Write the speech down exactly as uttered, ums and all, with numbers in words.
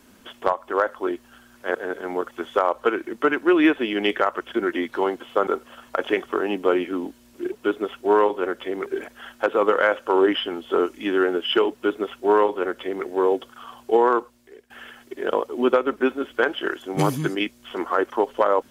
to talk directly and, and work this out. But it, but it really is a unique opportunity going to Sundance, I think, for anybody who, business world, entertainment, has other aspirations, uh, either in the show business world, entertainment world, or you know, with other business ventures, and mm-hmm. wants to meet some high-profile